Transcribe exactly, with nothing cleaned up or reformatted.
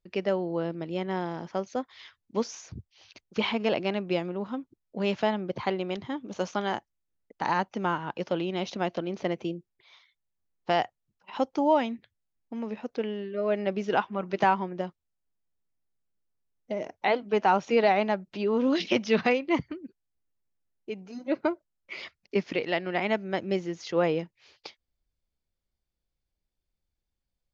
كده ومليانة صلصة. بُص، في حاجة الأجانب بيعملوها وهي فعلًا بتحلّي منها، بس أصل أنا ت قعدت مع إيطاليين، عِشت مع إيطاليين سنتين، فبيحطّوا wine، هُم بيحطّوا اللي هو النبيذ الأحمر بتاعهم ده. آآ علبة عصير عنب بيقولوا جوينا ادّي له تفرق، لإنه العنب م مِزِز شوية.